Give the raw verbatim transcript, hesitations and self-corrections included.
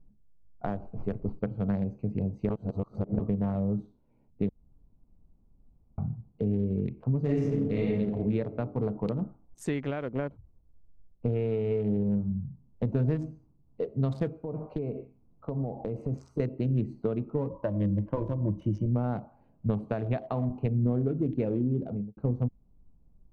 a ciertos personajes que hacían ciertas cosas determinados, de, eh, ¿cómo se dice? Eh, cubierta por la corona. Sí, claro, claro. Eh, entonces, eh, no sé por qué, como ese setting histórico también me causa muchísima nostalgia, aunque no lo llegué a vivir, a mí me causa